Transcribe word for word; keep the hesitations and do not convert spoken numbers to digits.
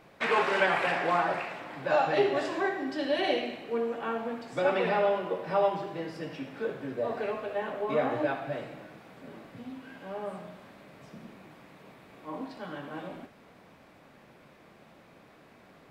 Open it out that wide, that well, it was hurting today when I went to But Subway. I mean, how long ago, how long has it been since you could do that? Oh, could open that wide? Yeah, without pain. Oh, long time. I don't